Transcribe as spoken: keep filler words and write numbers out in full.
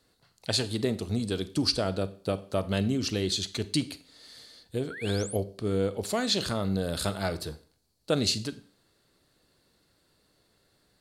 Hij zegt, je denkt toch niet dat ik toesta dat, dat, dat mijn nieuwslezers kritiek uh, op, uh, op Pfizer gaan, uh, gaan uiten? Dan is hij... De...